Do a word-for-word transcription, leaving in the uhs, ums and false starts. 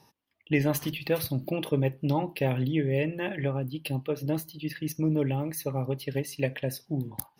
Les instituteurs sont contre maintenant car l'I E N leur a dit qu'un poste d'institutrice monolingue sera retiré si la classe ouvre.